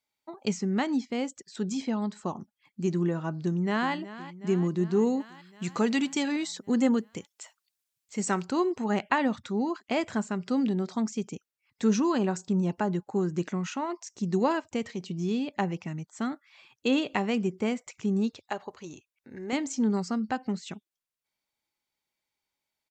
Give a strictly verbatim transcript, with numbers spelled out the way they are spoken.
et se manifeste sous différentes formes. Des douleurs abdominales, des maux de dos, du col de l'utérus ou des maux de tête. Ces symptômes pourraient à leur tour être un symptôme de notre anxiété. Toujours et lorsqu'il n'y a pas de cause déclenchante qui doivent être étudiées avec un médecin et avec des tests cliniques appropriés, même si nous n'en sommes pas conscients.